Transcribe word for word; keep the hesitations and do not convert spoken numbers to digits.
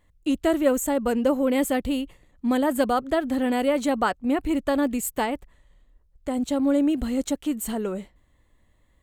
इतर व्यवसाय बंद होण्यासाठी मला जबाबदार धरणाऱ्या ज्या बातम्या फिरताना दिसतायत, त्यांच्यामुळे मी भयचकित झालोय.